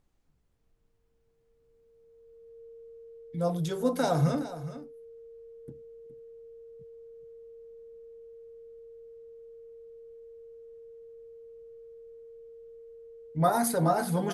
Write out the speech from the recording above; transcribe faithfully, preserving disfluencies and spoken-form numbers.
Final do dia eu vou estar, aham. Massa, massa, vamos